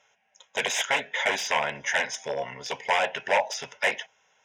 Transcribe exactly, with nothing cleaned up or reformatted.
The discrete cosine transform was applied to blocks of eight